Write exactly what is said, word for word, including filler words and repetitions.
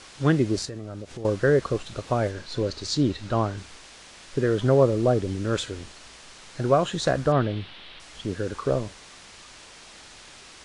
Wendy was sitting on the floor very close to the fire so as to see to darn, for there was no other light in the nursery, and while she sat darning she heard a crow.